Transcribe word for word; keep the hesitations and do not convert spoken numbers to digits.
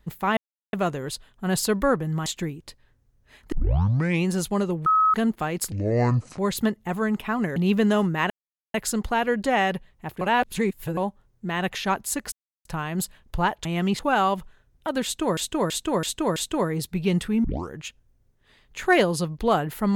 and five others on a suburban street. This remains as one of the worst gunfights law enforcement ever encountered, and even though Maddox and Platt are dead, after that street fiddle, Maddox shot six times, Platt Miami twelve, other store, store, store, store stories begin to emerge. Trails of blood from